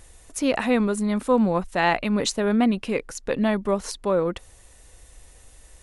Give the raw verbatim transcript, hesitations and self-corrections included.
Tea at home was an informal affair in which there were many cooks but no broth spoiled.